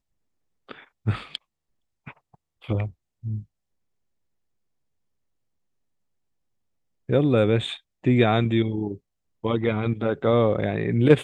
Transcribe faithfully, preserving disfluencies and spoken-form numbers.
ف... يلا يا باشا، تيجي عندي و... واجي عندك، اه يعني نلف